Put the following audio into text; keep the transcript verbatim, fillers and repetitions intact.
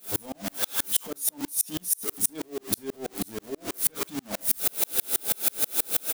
avant, soixante-six zéro zéro zéro Perpignan.